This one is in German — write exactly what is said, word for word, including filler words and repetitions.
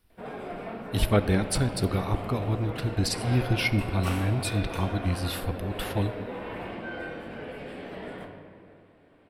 Ich war derzeit sogar Abgeordnete des irischen Parlaments und habe dieses Verbot voll